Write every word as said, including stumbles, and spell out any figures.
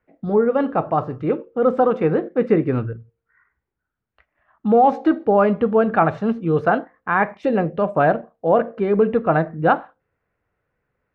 മുഴുവൻ കപ്പാസിറ്റിയും റിസർവ് ചെയ്ത് വെച്ചിരിക്കുന്നത്. Most point two point connections use an actual length of wire or cable to connect the